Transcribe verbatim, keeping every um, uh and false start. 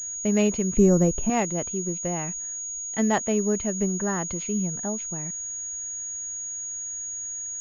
They made him feel they cared that he was there, and that they would have been glad to see him elsewhere.